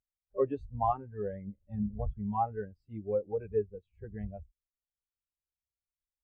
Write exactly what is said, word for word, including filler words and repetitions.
or just monitoring. And once we monitor and see what, what it is that's triggering us